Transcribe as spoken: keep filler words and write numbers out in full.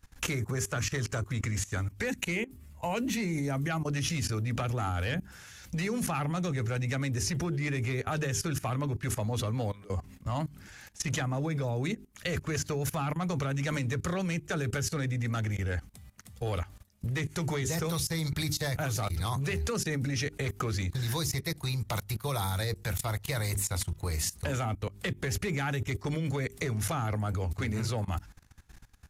Perché questa scelta qui, Christian? Perché oggi abbiamo deciso di parlare di un farmaco che praticamente si può dire che adesso è il farmaco più famoso al mondo, no? Si chiama Wegovy e questo farmaco praticamente promette alle persone di dimagrire. Ora, detto questo, detto semplice è così, esatto, no? Detto semplice è così. Quindi voi siete qui in particolare per fare chiarezza su questo. Esatto, e per spiegare che comunque è un farmaco, quindi mm-hmm. insomma